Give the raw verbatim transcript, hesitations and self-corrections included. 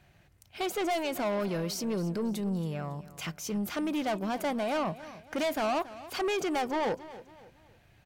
헬스장에서 열심히 운동 중이에요. 작심 삼 일이라고 하잖아요. 그래서 삼 일 지나고